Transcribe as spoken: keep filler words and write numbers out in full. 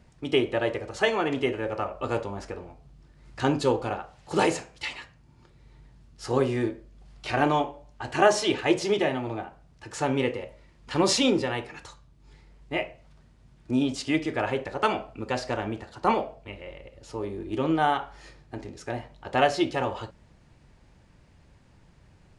見ていただいた方、最後まで見ていただいた方は分かると思いますけども、館長から小田井さんみたいな、そういうキャラの新しい配置みたいなものがたくさん見れて楽しいんじゃないかなと。ね、にいちきゅうきゅうから入った方も、昔から見た方も、えー、そういういろんな、なんていうんですかね、新しいキャラを発